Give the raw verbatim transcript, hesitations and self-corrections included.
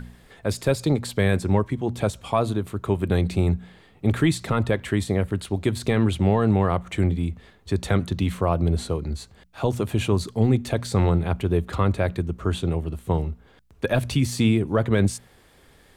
As testing expands and more people test positive for COVID nineteen, increased contact tracing efforts will give scammers more and more opportunity to attempt to defraud Minnesotans. Health officials only text someone after they've contacted the person over the phone. The F T C recommends